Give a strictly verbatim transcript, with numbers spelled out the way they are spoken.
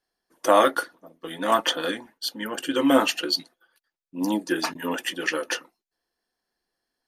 Tak, albo inaczej, z miłości do mężczyzn, nigdy z miłości do rzeczy.